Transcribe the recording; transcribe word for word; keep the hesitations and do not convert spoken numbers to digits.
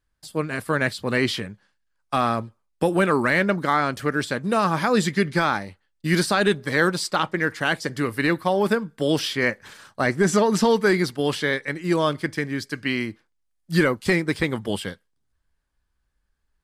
for an explanation. Um, but when a random guy on Twitter said, no, Hallie's a good guy, you decided there to stop in your tracks and do a video call with him? Bullshit. Like this whole, this whole thing is bullshit. And Elon continues to be, you know, king, the king of bullshit.